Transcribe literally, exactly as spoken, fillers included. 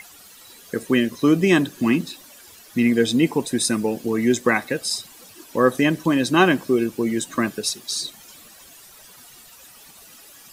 If we include the endpoint, meaning there's an equal to symbol, we'll use brackets, or if the endpoint is not included, we'll use parentheses.